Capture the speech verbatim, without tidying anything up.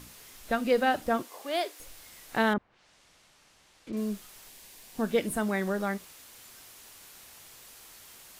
Don't give up. Don't quit. Um, we're getting somewhere and we're learning.